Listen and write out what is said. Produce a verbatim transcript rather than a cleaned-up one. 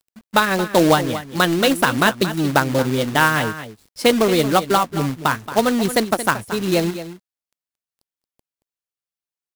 บางตัวเนี่ยมันไม่สามารถไปยิงบางบริเวณได้เช่นบริเวณรอบๆมุมปากเพราะมันมีเส้นประสาทที่เลี้ยง